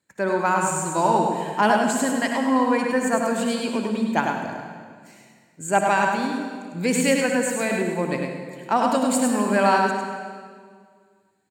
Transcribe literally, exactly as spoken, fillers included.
kterou vás zvou, ale už se neomlouvejte za to, že ji odmítáte. Za pátý, vysvětlete svoje důvody. A o tom už jsem mluvila